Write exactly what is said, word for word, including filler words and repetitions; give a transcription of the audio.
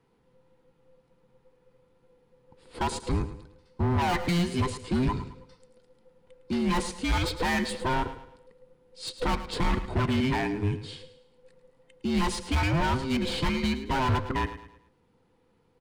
First, what is E S T? E S T stands for Structured Query Language. E S T was initially developed